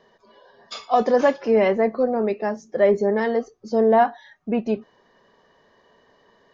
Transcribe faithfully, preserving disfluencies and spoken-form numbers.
Otras actividades económicas tradicionales son la viticultura,